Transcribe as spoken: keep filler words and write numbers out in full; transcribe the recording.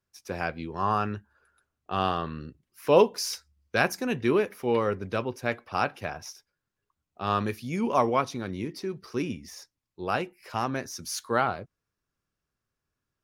to have you on. Um, folks, that's going to do it for the Double Tech podcast. Um, if you are watching on YouTube, please like, comment, subscribe.